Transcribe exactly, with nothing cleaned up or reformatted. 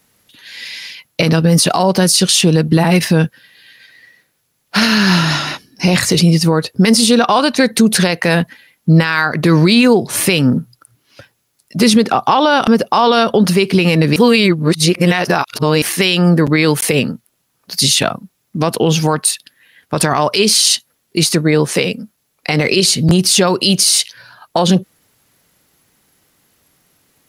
En dat mensen altijd zich zullen blijven... Hechten is niet het woord. Mensen zullen altijd weer toetrekken naar the real thing. Dus met alle, met alle ontwikkelingen in de wereld. The thing, the real thing. Dat is zo. Wat ons wordt, wat er al is, is the real thing. En er is niet zoiets als een